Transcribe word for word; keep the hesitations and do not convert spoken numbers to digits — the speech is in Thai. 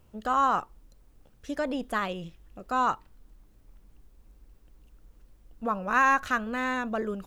ก็พี่ก็ดีใจแล้วก็หวังว่าครั้งหน้าบอลลูน